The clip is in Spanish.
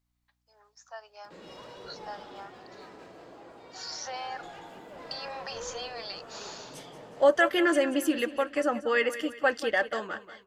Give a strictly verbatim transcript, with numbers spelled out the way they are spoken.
Me gustaría, me gustaría ser invisible. Otro que no sea invisible porque son poderes que cualquiera toma.